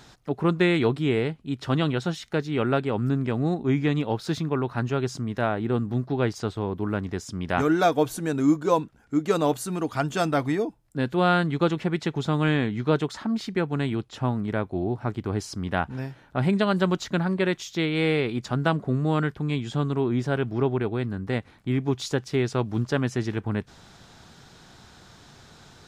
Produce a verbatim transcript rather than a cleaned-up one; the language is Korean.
어, 그런데 여기에 이 저녁 여섯 시까지 연락이 없는 경우 의견이 없으신 걸로 간주하겠습니다. 이런 문구가 있어서 논란이 됐습니다. 연락 없으면 의견, 의견 없음으로 간주한다고요? 네, 또한 유가족 협의체 구성을 유가족 삼십여 분의 요청이라고 하기도 했습니다. 네. 어, 행정안전부 측은 한겨레 취재에 이 전담 공무원을 통해 유선으로 의사를 물어보려고 했는데 일부 지자체에서 문자 메시지를 보냈